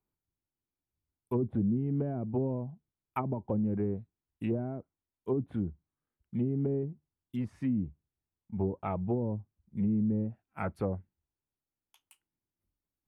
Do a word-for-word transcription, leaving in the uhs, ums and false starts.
otu n'ime abụọ agbakọnyere ya otu n'ime isii bụ abụọ n'ime atọ.